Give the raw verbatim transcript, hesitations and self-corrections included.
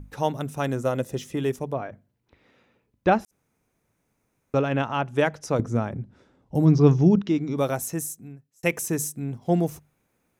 kaum an feine Sahne-Fischfilet vorbei. Das soll eine Art Werkzeug sein, um unsere Wut gegenüber Rassisten, Sexisten, Homophoben